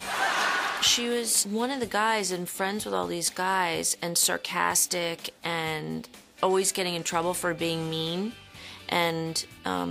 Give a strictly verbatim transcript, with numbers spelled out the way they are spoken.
She was one of the guys and friends with all these guys and sarcastic and always getting in trouble for being mean. And um,